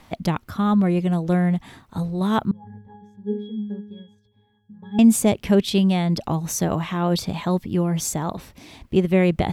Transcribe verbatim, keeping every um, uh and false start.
dot com, where you're going to learn a lot more about solution-focused mindset coaching and also how to help yourself be the very best